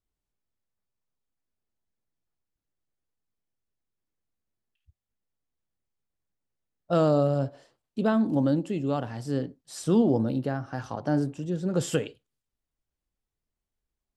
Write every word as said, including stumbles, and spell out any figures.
呃，一般我们最主要的还是食物，我们应该还好，但是就就是那个水，